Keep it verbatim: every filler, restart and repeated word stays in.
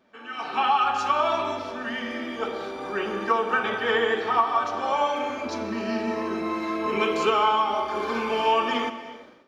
When your heart's all free, bring your renegade heart home to me in the dark of the morning.